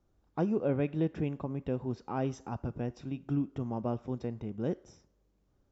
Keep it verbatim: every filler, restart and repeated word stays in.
Are you a regular train commuter whose eyes are perpetually glued to mobile phones and tablets?